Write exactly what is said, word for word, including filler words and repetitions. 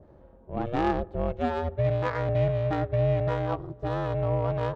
ولا تجادل عن الذين يختانون